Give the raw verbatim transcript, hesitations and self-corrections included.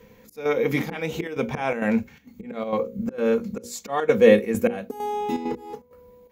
So if you kind of hear the pattern, you know, the, the start of it is that